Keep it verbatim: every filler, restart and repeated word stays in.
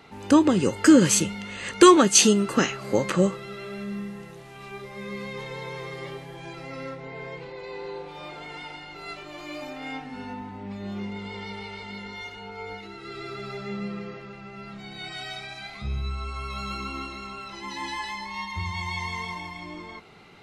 多么有个性，多么轻快活泼。